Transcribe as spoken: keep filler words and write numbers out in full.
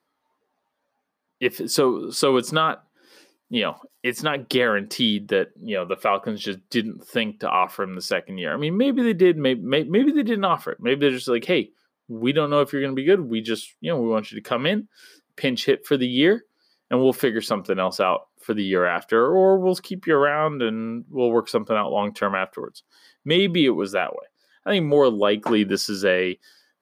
if so, so it's not, you know, it's not guaranteed that, you know, the Falcons just didn't think to offer him the second year. I mean, maybe they did, maybe, maybe they didn't offer it. Maybe they're just like, hey, we don't know if you're going to be good. We just, you know, we want you to come in, pinch hit for the year, and we'll figure something else out for the year after, or we'll keep you around and we'll work something out long-term afterwards. Maybe it was that way. I think more likely this is a,